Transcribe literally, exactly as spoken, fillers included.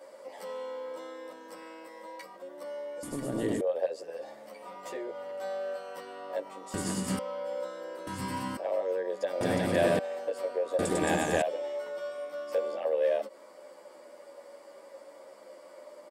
This one's unusual. It has the two entrances. That one over there goes down to the dining cabin. This one goes into an aft cabin. Except it's not really out.